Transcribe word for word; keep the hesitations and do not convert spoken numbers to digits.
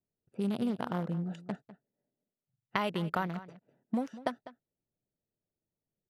Siinä ilta-auringosta. Äidin kanat, musta